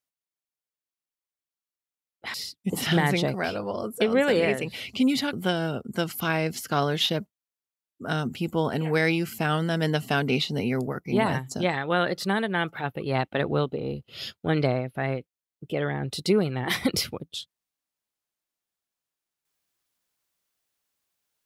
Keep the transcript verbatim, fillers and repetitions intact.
It's it sounds magic. Incredible. It, sounds it really amazing. Is. Can you talk the the five scholarship um, people and yeah. where you found them and the foundation that you're working yeah, with? So. Yeah. Well, it's not a nonprofit yet, but it will be one day if I get around to doing that, which